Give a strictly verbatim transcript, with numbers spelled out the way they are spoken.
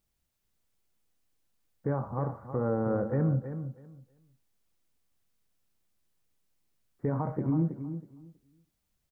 فيها حرف ام؟ فيها حرف اي؟